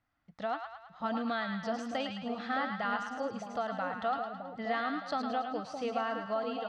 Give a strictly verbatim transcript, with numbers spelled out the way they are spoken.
र हनुमान जस्तै उहाँ दासको स्तरबाट रामचन्द्रको सेवा गरि